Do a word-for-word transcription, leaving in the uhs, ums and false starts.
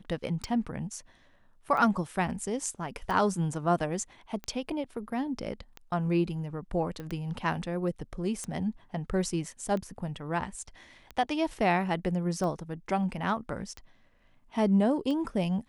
act of intemperance, for Uncle Francis, like thousands of others, had taken it for granted, on reading the report of the encounter with the policeman and Percy's subsequent arrest, that the affair had been the result of a drunken outburst, had no inkling